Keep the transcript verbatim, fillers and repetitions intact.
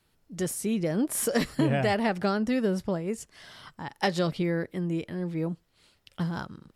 decedents yeah. that have gone through this place, uh, as you'll hear in the interview. Um,